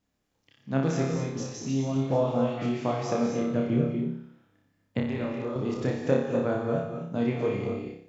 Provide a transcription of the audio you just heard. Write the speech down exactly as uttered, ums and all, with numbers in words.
Number six is C one four nine three five seven eight W and date of birth is twenty third November nineteen forty eight.